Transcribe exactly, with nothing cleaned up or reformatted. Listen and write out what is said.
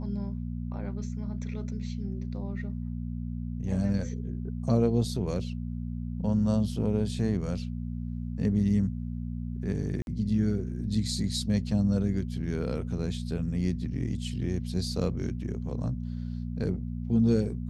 onu. Arabasını hatırladım şimdi, doğru. Yani Evet. arabası var. Ondan sonra şey var. Ne bileyim e, gidiyor X X mekanlara götürüyor arkadaşlarını, yediriyor, içiriyor, hepsi hesabı ödüyor falan. E, bunu da